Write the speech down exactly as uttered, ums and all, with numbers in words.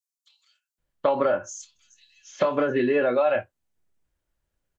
Só, bra... Só brasileiro agora?